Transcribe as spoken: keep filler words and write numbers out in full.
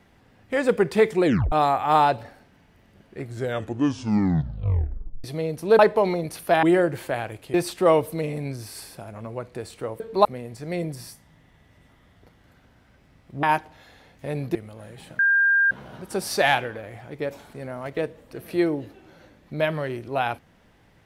Here's a particularly uh, odd example. This means lipo means fat, weird fatty. Dystroph means, I don't know what dystroph means. It means fat and stimulation. It's a Saturday. I get, you know, I get a few memory lapses.